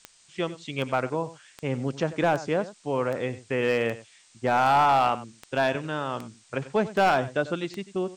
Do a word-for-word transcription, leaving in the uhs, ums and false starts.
Sin embargo, eh, muchas gracias por este ya traer una respuesta a esta solicitud